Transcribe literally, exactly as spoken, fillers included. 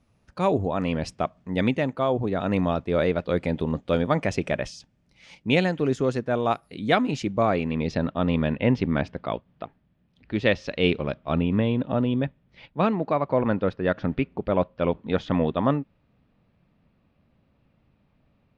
kauhuanimesta ja miten kauhu ja animaatio eivät oikein tunnu toimivan käsikädessä. Mieleen tuli suositella Yamishibai-nimisen animen ensimmäistä kautta. Kyseessä ei ole animein anime, vaan mukava kolmentoista jakson pikkupelottelu, jossa muutaman